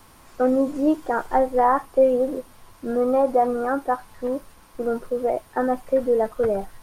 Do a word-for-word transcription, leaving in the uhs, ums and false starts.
On eût dit qu'un hasard terrible menait Damiens partout où l'on pouvait amasser de la colère.